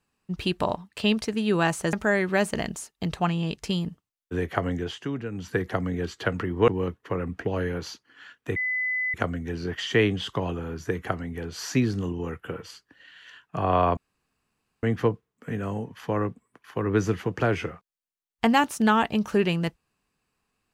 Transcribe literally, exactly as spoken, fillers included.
people came to the U S as temporary residents in twenty eighteen. They're coming as students, they're coming as temporary work for employers, they're coming as exchange scholars, they're coming as seasonal workers, uh, coming for, you know, for a, for a visit for pleasure. And that's not including the